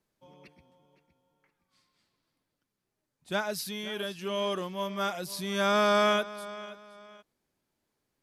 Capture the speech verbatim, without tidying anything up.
تأثیر جرم و معصیت